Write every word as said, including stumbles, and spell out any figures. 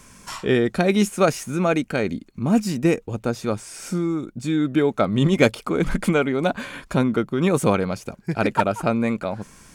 えー、会議室は静まり返り、マジで私は数十秒間耳が聞こえなくなるような感覚に襲われました。あれからさんねんかん